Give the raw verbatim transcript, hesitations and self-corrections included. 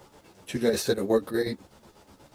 You guys said it worked great.